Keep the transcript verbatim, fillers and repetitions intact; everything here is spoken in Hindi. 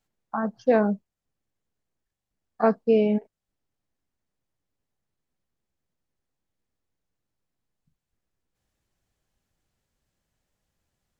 अच्छा। ओके।